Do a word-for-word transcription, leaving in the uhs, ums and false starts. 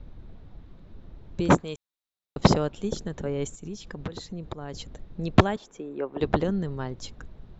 Песня «Все отлично», твоя истеричка больше не плачет. Не плачьте ее, влюбленный мальчик.